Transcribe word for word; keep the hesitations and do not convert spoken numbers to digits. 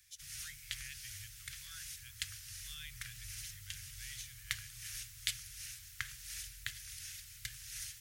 story had to hit the heart, had to hit the mind, had to hit the imagination, and it